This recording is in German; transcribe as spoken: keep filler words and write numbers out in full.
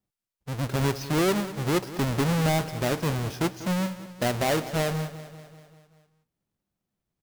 Die Kommission wird den Binnenmarkt weiterhin schützen, erweitern